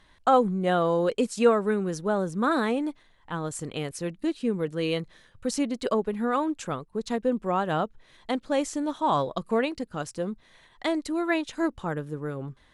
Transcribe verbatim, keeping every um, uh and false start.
"Oh, no, it's your room as well as mine," Allison answered good-humoredly, and proceeded to open her own trunk, which had been brought up and placed in the hall according to custom, and to arrange her part of the room.